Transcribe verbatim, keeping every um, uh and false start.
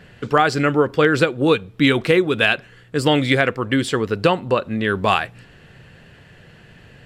Surprised the number of players that would be okay with that as long as you had a producer with a dump button nearby.